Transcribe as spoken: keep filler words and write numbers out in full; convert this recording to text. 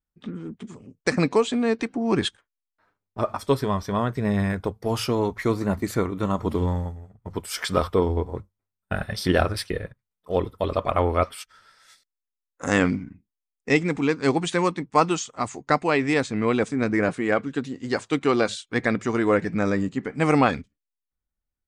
τεχνικός είναι τύπου ρίσκ. Αυτό θυμάμαι. Θυμάμαι την, το πόσο πιο δυνατοί θεωρούνταν από, το, από τους εξήντα οκτώ χιλιάδες και όλα, όλα τα παράγωγά τους. Ε, έγινε που λέτε, εγώ πιστεύω ότι πάντως αφού κάπου αηδίασε με όλη αυτή την αντιγραφή η Apple και ότι γι' αυτό κιόλας έκανε πιο γρήγορα και την αλλαγή εκεί. Never mind.